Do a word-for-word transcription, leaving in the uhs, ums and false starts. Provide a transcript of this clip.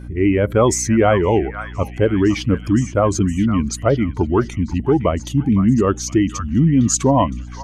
A F L C I O, a federation of three thousand unions fighting for working people by keeping New York State union strong.